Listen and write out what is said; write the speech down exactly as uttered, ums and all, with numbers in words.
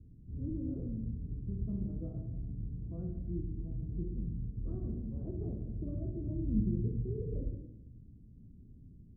Um, just something about a high street competition. Ah, well, okay. So why don't you mention you? It's